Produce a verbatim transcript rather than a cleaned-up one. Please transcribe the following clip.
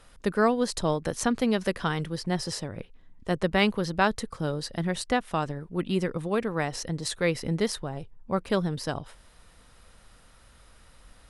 The girl was told that something of the kind was necessary, that the bank was about to close and her stepfather would either avoid arrest and disgrace in this way or kill himself.